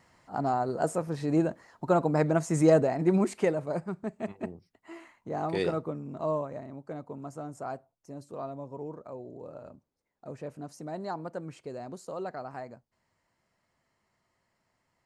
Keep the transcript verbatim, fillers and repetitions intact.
أنا للأسف الشديد ممكن أكون باحب نفسي زيادة، يعني دي مشكلة فاهم؟ إمم، يعني ممكن أوكي. أكون آه، يعني ممكن أكون مثلًا ساعات في ناس تقول عليّا مغرور أو أو شايف نفسي، مع إني عامةً مش كده. يعني بُص أقول لك على حاجة